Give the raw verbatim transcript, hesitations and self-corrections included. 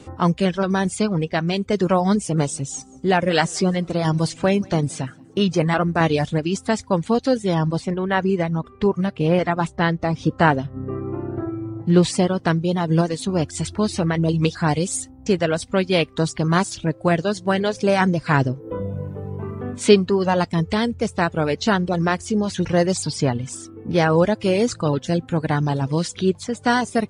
Aunque el romance únicamente duró once meses, la relación entre ambos fue intensa, y llenaron varias revistas con fotos de ambos en una vida nocturna que era bastante agitada. Lucero también habló de su ex esposo Manuel Mijares, y de los proyectos que más recuerdos buenos le han dejado. Sin duda la cantante está aprovechando al máximo sus redes sociales, y ahora que es coach del programa La Voz Kids está acercando